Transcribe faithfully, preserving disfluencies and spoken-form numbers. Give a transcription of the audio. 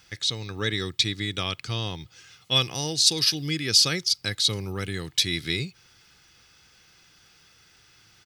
X Zone Radio T V dot com. On all social media sites, X Zone Radio T V.